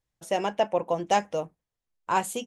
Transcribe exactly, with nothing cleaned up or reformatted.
o sea, mata por contacto. Así